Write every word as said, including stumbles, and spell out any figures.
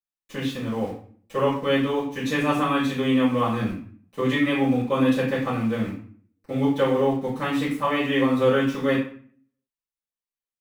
출신으로 졸업 후에도 주체 사상을 지도 이념으로 하는 조직 내부 문건을 채택하는 등 궁극적으로 북한식 사회주의 건설을 추구했다.